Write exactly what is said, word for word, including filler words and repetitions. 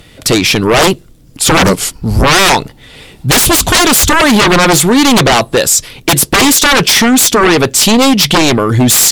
right? Sort of. Wrong. This was quite a story here when I was reading about this. It's based on a true story of a teenage gamer who